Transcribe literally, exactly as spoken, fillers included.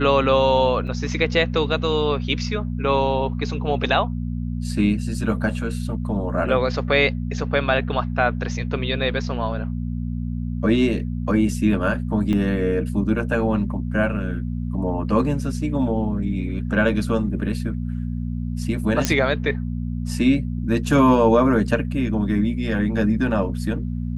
Lo, lo, no sé si cachai estos gatos egipcios, los que son como pelados. Sí, sí, sí, los cachos esos son como raros. Luego, esos, puede, esos pueden valer como hasta trescientos millones de pesos más o menos. Oye, oye, sí, demás, como que el futuro está como en comprar eh, como tokens así, como y esperar a que suban de precio. Sí, es buena esa. Básicamente. Sí, de hecho voy a aprovechar que como que vi que había un gatito en adopción.